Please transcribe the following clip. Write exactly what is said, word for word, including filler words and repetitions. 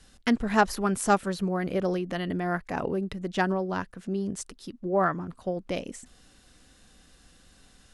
And perhaps one suffers more in Italy than in America, owing to the general lack of means to keep warm on cold days.